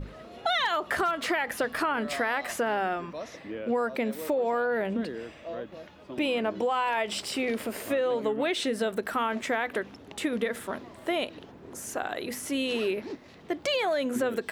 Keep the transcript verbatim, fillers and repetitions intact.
Well, contracts are contracts. Um, working for and being obliged to fulfill the wishes of the contract are two different things. Uh, you see, the dealings of the